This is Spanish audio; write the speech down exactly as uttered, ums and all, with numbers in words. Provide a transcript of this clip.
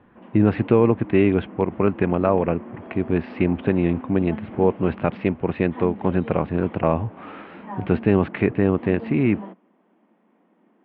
Y no así todo lo que te digo es por, por el tema laboral, porque pues sí hemos tenido inconvenientes por no estar cien por ciento concentrados en el trabajo. Entonces tenemos que, tenemos, que sí,